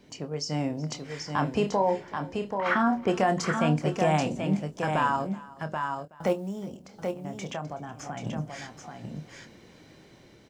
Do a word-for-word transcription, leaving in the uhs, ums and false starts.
to resume, to resume, and people, and people have begun to have think begun again, to think again about about they need, they you know, need to jump on that plane, to jump on that plane.